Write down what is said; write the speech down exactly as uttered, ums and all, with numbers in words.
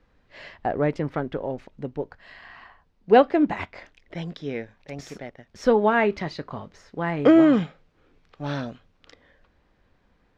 uh, right in front of the book. Welcome back. Thank you. Thank you, Betha. So why Tasha Cobbs? Why? Mm. why? Wow.